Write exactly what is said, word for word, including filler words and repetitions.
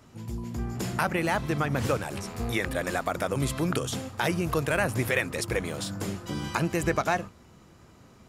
Abre la app de My McDonald's y entra en el apartado Mis Puntos. Ahí encontrarás diferentes premios. Antes de pagar,